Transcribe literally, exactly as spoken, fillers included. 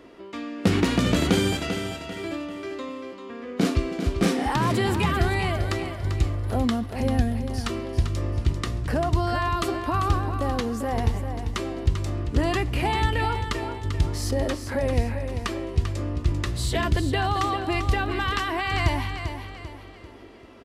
I just got rid of my parents. Couple hours apart, that was that. Lit a candle, said a prayer. Shut the door, picked up my